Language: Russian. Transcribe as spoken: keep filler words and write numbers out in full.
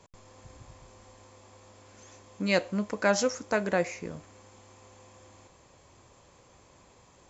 нет ну покажи фотографию